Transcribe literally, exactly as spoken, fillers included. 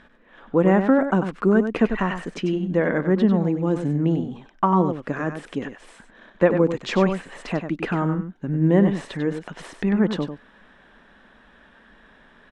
Whatever of good capacity there originally was in me, all of God's gifts that were the choicest have become the ministers of spiritual